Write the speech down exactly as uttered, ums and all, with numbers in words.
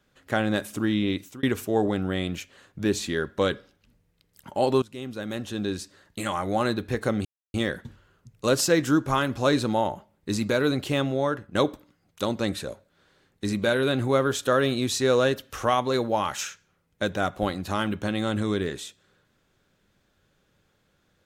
kind of in that three, three to four win range this year. But all those games I mentioned is, you know, I wanted to pick them here. Let's say Drew Pine plays them all. Is he better than Cam Ward? Nope. Don't think so. Is he better than whoever's starting at U C L A? It's probably a wash at that point in time, depending on who it is.